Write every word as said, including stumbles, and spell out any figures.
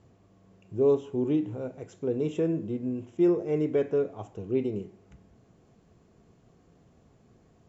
those who read her explanation didn't feel any better after reading it